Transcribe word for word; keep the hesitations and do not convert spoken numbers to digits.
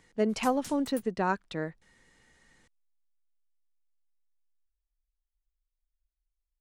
Then telephone to the doctor.